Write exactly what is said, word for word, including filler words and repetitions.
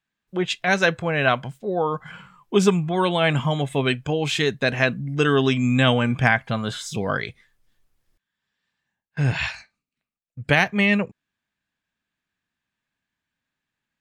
which, as I pointed out before, was some borderline homophobic bullshit that had literally no impact on the story. Batman